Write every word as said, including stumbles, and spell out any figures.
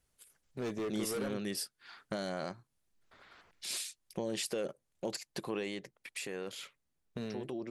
Ne diye Nisan'ın kızarım. yanındayız. Ha. Sonra işte ot gittik oraya yedik bir şeyler. Çok Hı. da